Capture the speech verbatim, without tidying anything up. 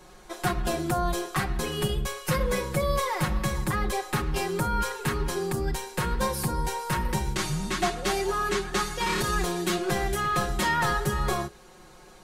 Pokemon api terbesar, ada Pokemon bubut terbesar. Pokemon, Pokemon di mana kamu?